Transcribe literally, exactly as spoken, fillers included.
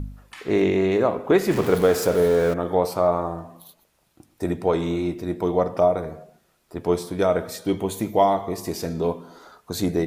E no, questi potrebbe essere una cosa, te li puoi, te li puoi guardare, te li puoi studiare, questi due posti qua, questi essendo così dei